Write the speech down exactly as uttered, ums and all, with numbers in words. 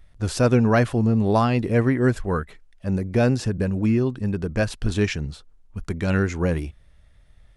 The Southern riflemen lined every earthwork, and the guns had been wheeled into the best positions, with the gunners ready.